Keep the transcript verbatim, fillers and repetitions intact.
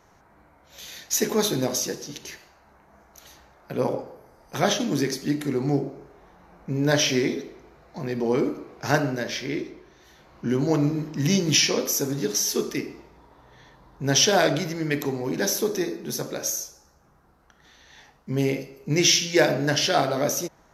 C'est quoi ce nerf sciatique? Alors, Rashi nous explique que le mot naché, en hébreu, han naché, le mot linshot, ça veut dire sauter. Nasha agid mimekomo, il a sauté de sa place. Mais neshia, nasha, la racine,